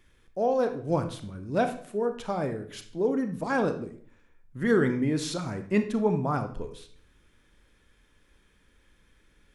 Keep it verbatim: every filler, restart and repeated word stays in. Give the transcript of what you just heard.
All at once, my left fore tire exploded violently, veering me aside into a milepost.